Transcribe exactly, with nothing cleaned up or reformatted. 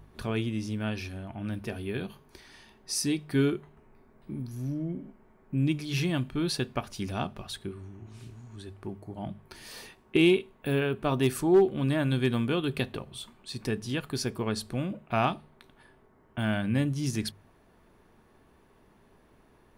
travailler des images en intérieur, c'est que vous négligez un peu cette partie-là, parce que vous n'êtes pas au courant, et euh, par défaut, on est un E V number de quatorze, c'est-à-dire que ça correspond à un indice d'exploitation.